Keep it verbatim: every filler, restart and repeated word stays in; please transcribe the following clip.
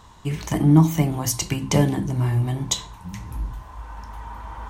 That nothing was to be done at the moment.